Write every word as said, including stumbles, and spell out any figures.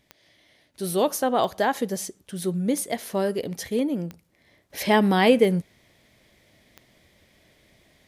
Du sorgst aber auch dafür, dass du so Misserfolge im Training vermeiden.